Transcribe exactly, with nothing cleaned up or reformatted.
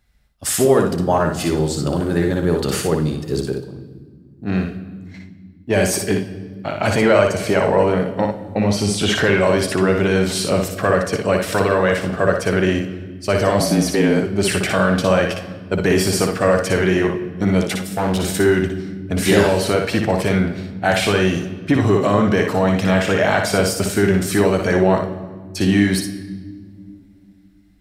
afford the modern fuels, and the only way they're going to be able to afford meat is Bitcoin. Mm. Yes, it, I think about like the fiat world, and it almost has just created all these derivatives of productivity, like further away from productivity. It's like there almost needs to be a, this return to like the basis of productivity in the forms of food and fuel, yeah. so that people can actually, people who own Bitcoin can actually access the food and fuel that they want to use.